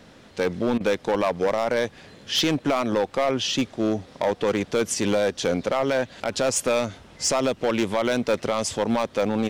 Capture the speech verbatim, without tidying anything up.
bun de colaborare și în plan local și cu autoritățile centrale. Această sală polivalentă transformată în unitatea